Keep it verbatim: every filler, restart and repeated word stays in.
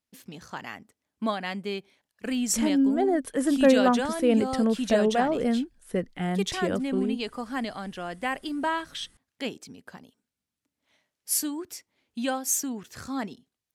می‌خوانند مانند ریزمگون، کیجاجان یا کیجاجانک که چند نمونه کهن آن را در این بخش قید می‌کنیم. سوت یا سورتخانی